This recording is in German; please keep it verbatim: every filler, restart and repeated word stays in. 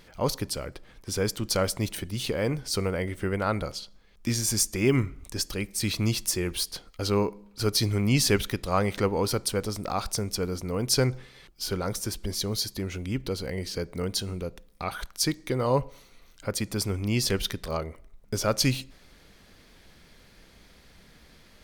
ausgezahlt. Das heißt, du zahlst nicht für dich ein, sondern eigentlich für wen anders. Dieses System, das trägt sich nicht selbst. Also es hat sich noch nie selbst getragen. Ich glaube, außer zweitausendachtzehn, zweitausendneunzehn, solange es das Pensionssystem schon gibt, also eigentlich seit neunzehnhundertachtzig genau, hat sich das noch nie selbst getragen. Es hat sich